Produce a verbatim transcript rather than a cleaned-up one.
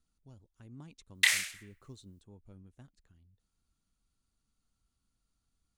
Well, I might consent to be a cousin to a poem of that kind.